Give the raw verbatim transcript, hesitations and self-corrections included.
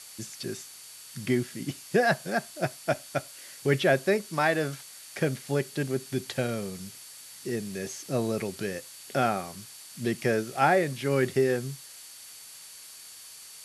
is just goofy. Which I think might have conflicted with the tone in this a little bit. Um, because I enjoyed him